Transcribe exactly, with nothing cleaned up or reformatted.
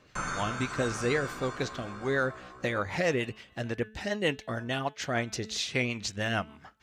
One, because they are focused on where they are headed, and the dependent are now trying to change them.